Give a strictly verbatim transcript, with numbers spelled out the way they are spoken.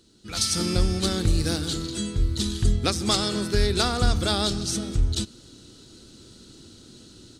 Plazan la humanidad, las manos de la labranza.